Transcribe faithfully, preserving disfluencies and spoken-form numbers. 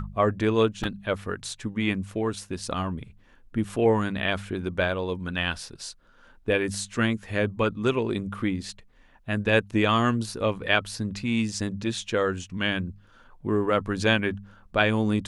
our diligent efforts to reinforce this army before and after the Battle of Manassas, that its strength had but little increased, and that the arms of absentees and discharged men were represented by only